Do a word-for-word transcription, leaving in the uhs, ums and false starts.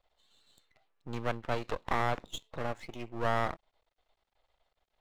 नहीं बन पाई, तो आज थोड़ा फ्री हुआ